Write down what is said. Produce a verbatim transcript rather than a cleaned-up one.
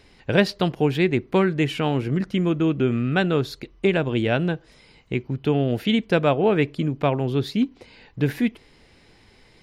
Restent en projet des pôles d'échange multimodaux de Manosque et la Brianne. Écoutons Philippe Tabarot avec qui nous parlons aussi de fut